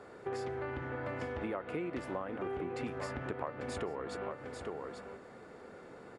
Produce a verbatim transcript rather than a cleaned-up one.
The arcade is lined with boutiques, department stores, department stores.